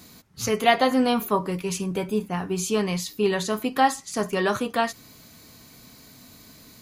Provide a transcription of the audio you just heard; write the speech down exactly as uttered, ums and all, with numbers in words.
Se trata de un enfoque que sintetiza visiones filosóficas, sociológicas,